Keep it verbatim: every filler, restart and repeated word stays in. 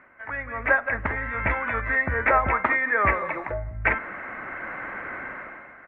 Let me see you do your thing, is I will kill you.